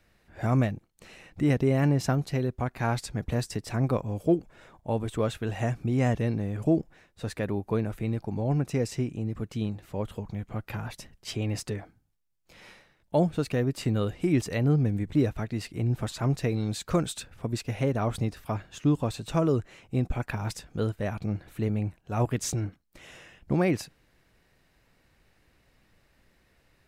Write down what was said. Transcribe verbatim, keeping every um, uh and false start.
Hørmand. Det her det er en samtale-podcast med plads til tanker og ro, og hvis du også vil have mere af den øh, ro, så skal du gå ind og finde Godmorgen Mathias inde på din foretrukne podcast tjeneste. Og så skal vi til noget helt andet, men vi bliver faktisk inden for samtalens kunst, for vi skal have et afsnit fra Sludre til tolvet, en podcast med værten Flemming Lauritsen. Normalt